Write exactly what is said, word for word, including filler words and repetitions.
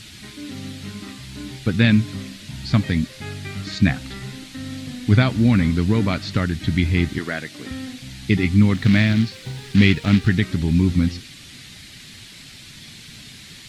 But then, something snapped. Without warning, the robot started to behave erratically. It ignored commands, made unpredictable movements,